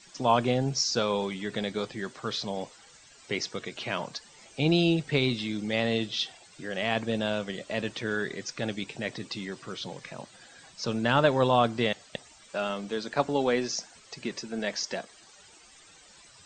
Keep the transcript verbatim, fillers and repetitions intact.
login, so you're going to go through your personal Facebook account. Any page you manage, you're an admin of, or your editor, it's going to be connected to your personal account. So now that we're logged in, um, there's a couple of ways to get to the next step.